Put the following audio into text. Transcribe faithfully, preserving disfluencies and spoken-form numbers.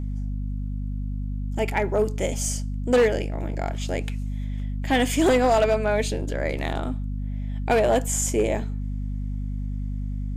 Like, I wrote this. Literally, oh my gosh, like, kind of feeling a lot of emotions right now. Okay, let's see.